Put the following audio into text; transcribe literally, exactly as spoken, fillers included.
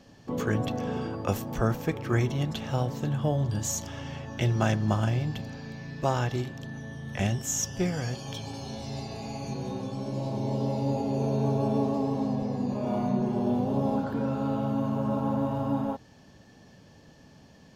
print of perfect radiant health and wholeness in my mind, body, and spirit.